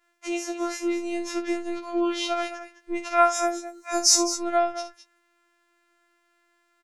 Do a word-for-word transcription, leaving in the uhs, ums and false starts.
Diese Buslinien verbinden Kohlstein mit Wasser, Herzogenrath.